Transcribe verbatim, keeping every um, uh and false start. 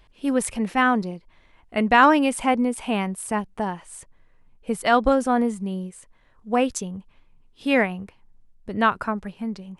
He was confounded, and bowing his head in his hands sat thus, his elbows on his knees, waiting, hearing, but not comprehending.